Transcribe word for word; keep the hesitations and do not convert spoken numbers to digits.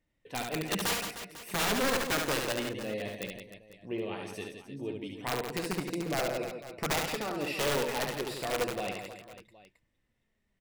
And it's like Farmer template that even they, I think, realized it would be probably, because if you think about it, like, production on the show had to have started like